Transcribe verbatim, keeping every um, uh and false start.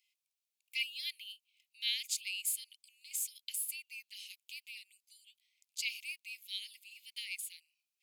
ਕਈਆਂ ਨੇ ਮੈਚ ਲਈ ਸੰਨ ਉੱਨੀ ਸੌ ਅੱਸੀ ਦੇ ਦਹਾਕੇ ਦੇ ਅਨੁਕੂਲ ਚਿਹਰੇ ਦੇ ਵਾਲ ਵੀ ਵਧਾਏ ਸਨ।